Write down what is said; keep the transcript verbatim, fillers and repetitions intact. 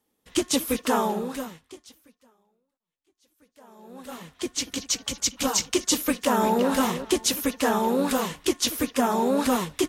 Get your freak on. Get your freak on. Get your get your get your get your get your freak on. Get your freak on. Get your freak on. Get